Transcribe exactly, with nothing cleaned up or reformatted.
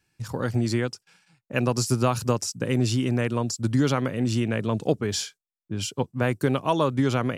georganiseerd. En dat is de dag dat de energie in Nederland, de duurzame energie in Nederland op is. Dus wij kunnen alle duurzame